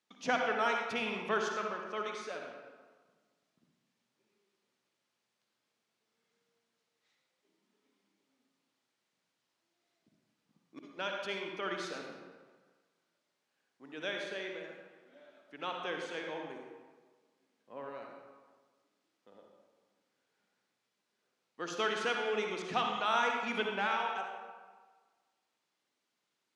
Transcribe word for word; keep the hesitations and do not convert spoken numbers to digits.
Chapter nineteen, verse number thirty-seven. Luke nineteen, thirty-seven. When you're there, say amen. If you're not there, say only. All right. Uh-huh. Verse thirty-seven, when he was come nigh, even now at